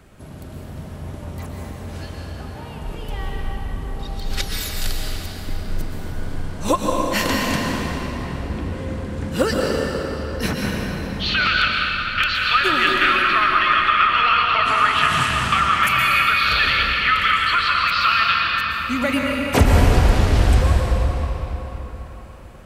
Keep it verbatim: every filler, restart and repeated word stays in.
You ready?